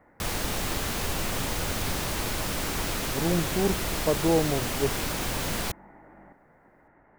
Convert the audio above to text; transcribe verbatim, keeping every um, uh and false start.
Рум-тур по дому.